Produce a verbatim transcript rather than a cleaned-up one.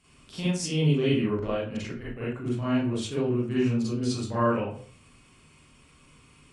"Can't see any lady," replied Mister Pickwick, whose mind was filled with visions of Missus Bardell.